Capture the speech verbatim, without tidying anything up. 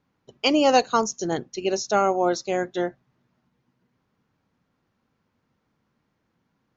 any other continent to get a Star Wars character.